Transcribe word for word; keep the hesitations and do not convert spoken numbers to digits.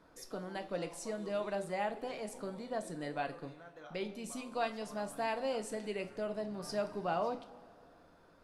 con una colección de obras de arte escondidas en el barco. veinticinco años más tarde es el director del Museo Cuba ocho.